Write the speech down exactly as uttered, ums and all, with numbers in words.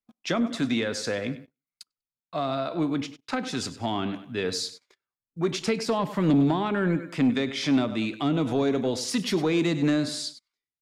jump to the essay, uh, which touches upon this, which takes off from the modern conviction of the unavoidable situatedness